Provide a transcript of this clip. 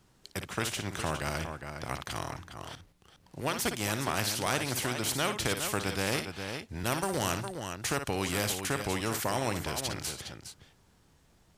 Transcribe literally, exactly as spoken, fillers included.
at Christian Car Guy dot com. Once again, my sliding through the snow tips for today. Number one, triple, yes, triple your following distance.